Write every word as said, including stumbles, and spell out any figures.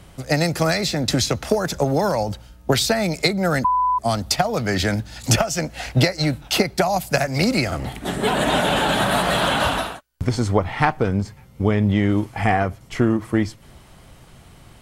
an inclination to support a world where saying ignorant on television doesn't get you kicked off that medium. This is what happens when you have true free speech.